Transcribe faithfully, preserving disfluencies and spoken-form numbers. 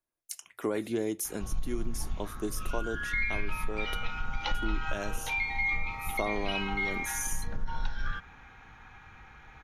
Graduates and students of this college are referred to as Faramians.